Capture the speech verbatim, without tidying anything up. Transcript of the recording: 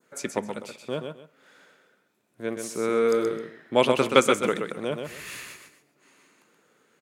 akcji pobrać, nie? Więc yy, można też bez AppDroida, nie?